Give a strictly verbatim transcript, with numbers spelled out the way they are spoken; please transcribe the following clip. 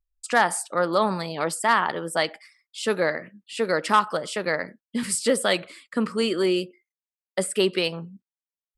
stressed or lonely or sad. It was like sugar, sugar, chocolate, sugar. It was just like completely escaping